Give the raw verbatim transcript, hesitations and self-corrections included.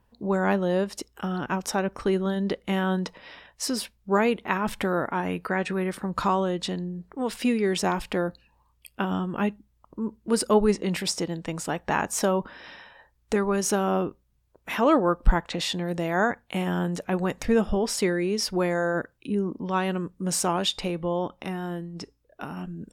where I lived uh, outside of Cleveland. And this was right after I graduated from college, and well, a few years after. Um, I was always interested in things like that. So there was a Hellerwork practitioner there, and I went through the whole series where you lie on a massage table and um,